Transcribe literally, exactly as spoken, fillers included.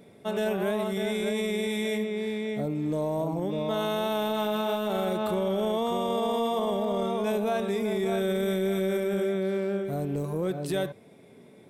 الرحیم اللهم کن ولی الحجت